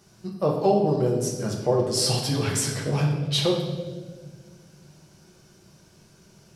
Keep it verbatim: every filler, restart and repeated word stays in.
of Olbermann's as part of the Salty Lexicon.